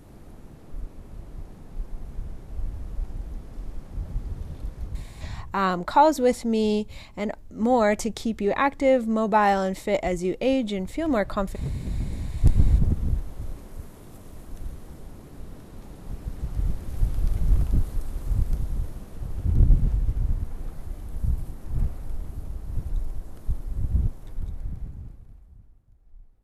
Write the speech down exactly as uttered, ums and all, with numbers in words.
Um, calls with me, and more to keep you active, mobile, and fit as you age and feel more confident.